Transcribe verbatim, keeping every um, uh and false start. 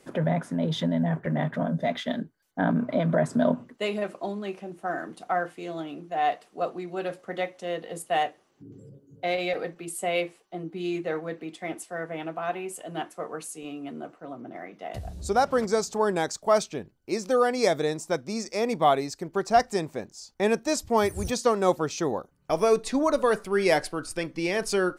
after vaccination and after natural infection um, and breast milk. They have only confirmed our feeling that what we would have predicted is that A, it would be safe, and B, there would be transfer of antibodies, and that's what we're seeing in the preliminary data. So that brings us to our next question. Is there any evidence that these antibodies can protect infants? And at this point, we just don't know for sure. Although two out of our three experts think the answer